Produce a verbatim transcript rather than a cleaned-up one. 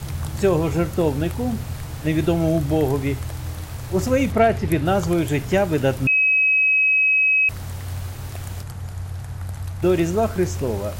цього жертовнику, невідомому богові, у своїй праці під назвою «Життя видатне до Різдва Христова».